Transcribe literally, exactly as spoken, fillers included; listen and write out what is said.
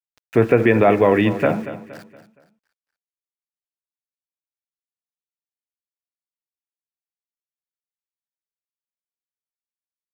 ¿Tú estás viendo algo ahorita?